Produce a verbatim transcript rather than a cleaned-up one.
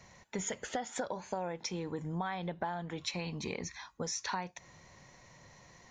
The successor authority with minor boundary changes was titled